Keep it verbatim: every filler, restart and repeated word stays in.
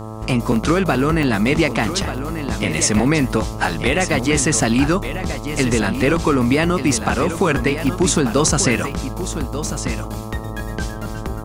Encontró el balón en la media cancha. En ese momento, al ver a Gallese salido, el delantero colombiano disparó fuerte y puso el dos a cero.